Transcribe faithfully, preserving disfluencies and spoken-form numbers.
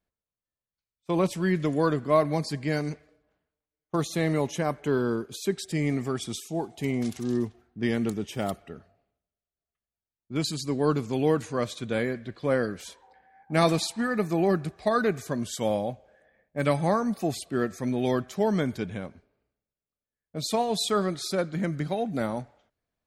So let's read the Word of God once again. First Samuel chapter sixteen, verses fourteen through the end of the chapter. This is the word of the Lord for us today. It declares, "Now the Spirit of the Lord departed from Saul, and a harmful spirit from the Lord tormented him. And Saul's servants said to him, Behold now,